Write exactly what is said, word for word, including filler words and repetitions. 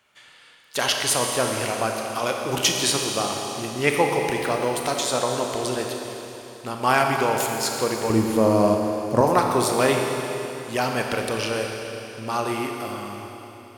Ťažké sa odtiaľ vyhrabať, ale určite sa to dá. Je niekoľko príkladov, stačí sa rovno pozrieť na Miami Dolphins, ktorí boli v rovnako zlej jame, pretože mali uh,